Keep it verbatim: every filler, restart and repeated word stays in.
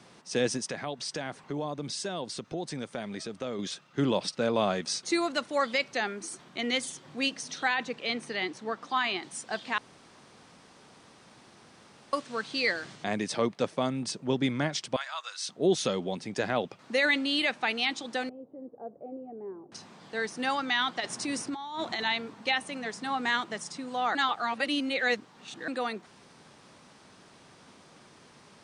says it's to help staff who are themselves supporting the families of those who lost their lives. Two of the four victims in this week's tragic incidents were clients of Cal. Both were here. And it's hoped the fund will be matched by others also wanting to help. They're in need of financial donations of any amount. There's no amount that's too small, and I'm guessing there's no amount that's too large. Now, are already near going